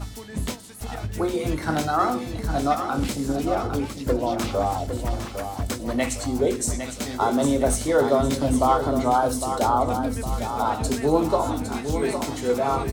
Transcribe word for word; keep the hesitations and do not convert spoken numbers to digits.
We in Kununurra are not unfamiliar with the long drive. In the next few weeks, uh, many of us here are going to embark on drives to Darwin, uh, to Wollongong. Here's a picture of our